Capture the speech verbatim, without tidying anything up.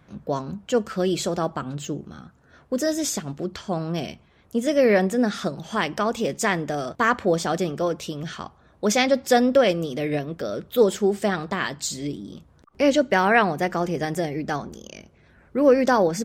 光就可以受到帮助吗？我真的是想不通欸。你这个人真的很坏，高铁站的八婆小姐，你给我听好，我现在就针对你的人格做出非常大的质疑，而且就不要让我在高铁站真的遇到你欸。如果遇到我是